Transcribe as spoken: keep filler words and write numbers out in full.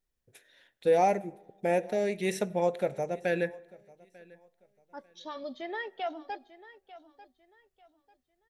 तो यार मैं तो ये सब बहुत करता था पहले। अच्छा, मुझे ना क्या बोलते